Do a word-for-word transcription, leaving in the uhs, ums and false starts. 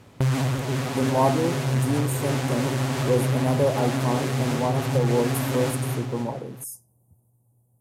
The model, Jean Shrimpton, was another icon and one of the world's first supermodels.